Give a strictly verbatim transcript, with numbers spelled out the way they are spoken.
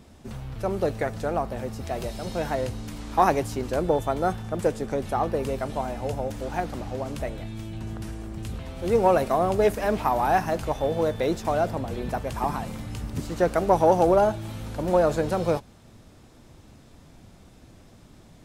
針對腳掌落地去設計嘅，咁佢係跑鞋嘅前掌部分啦，咁着住佢抓地嘅感覺係好好，好輕同埋好穩定嘅。對於我嚟講 ，Wave Empower 咧係一個好好嘅比賽啦，同埋練習嘅跑鞋，試着感覺好好啦，咁我有信心佢。